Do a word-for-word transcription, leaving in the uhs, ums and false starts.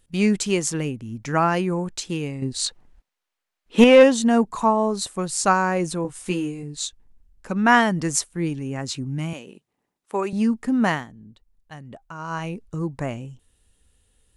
Beauteous lady, dry your tears. Here's no cause for sighs or fears. Command as freely as you may, for you command, and I obey.